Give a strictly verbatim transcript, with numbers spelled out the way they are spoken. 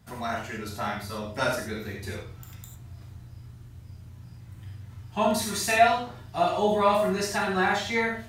from last year this time, so that's a good thing too. Homes for sale, uh, overall from this time last year,